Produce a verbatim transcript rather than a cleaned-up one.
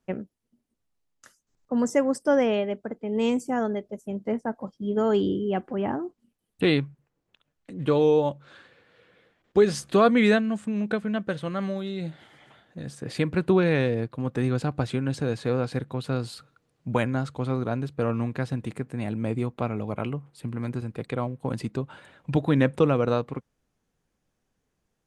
como ese gusto de, de pertenencia, donde te sientes acogido y apoyado. Sí, yo, pues toda mi vida no fu- nunca fui una persona muy, este, siempre tuve, como te digo, esa pasión, ese deseo de hacer cosas buenas, cosas grandes, pero nunca sentí que tenía el medio para lograrlo. Simplemente sentía que era un jovencito un poco inepto, la verdad,